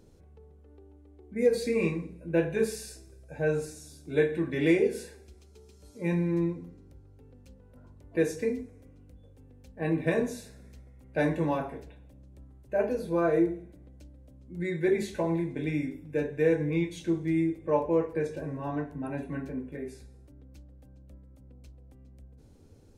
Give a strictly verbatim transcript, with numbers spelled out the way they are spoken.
We have seen that this has led to delays in testing and hence time to market. That is why we very strongly believe that there needs to be proper test environment management in place.